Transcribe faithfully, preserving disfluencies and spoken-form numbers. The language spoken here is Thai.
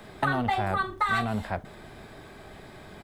แน่นอนครับแน่นอนครับ